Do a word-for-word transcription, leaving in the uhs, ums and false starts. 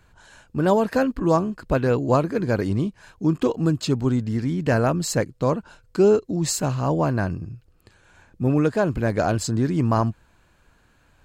menawarkan peluang kepada warga negara ini untuk menceburi diri dalam sektor keusahawanan. Memulakan perniagaan sendiri mampu